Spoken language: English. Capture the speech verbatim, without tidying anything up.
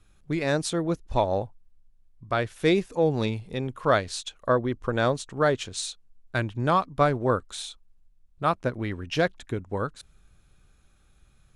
We answer with Paul, "By faith only in Christ are we pronounced righteous, and not by works, not that we reject good works."